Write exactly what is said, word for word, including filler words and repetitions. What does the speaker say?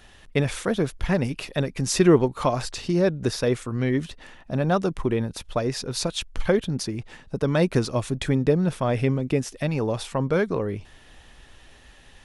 In a fret of panic and at considerable cost, he had the safe removed and another put in its place of such potency that the makers offered to indemnify him against any loss from burglary.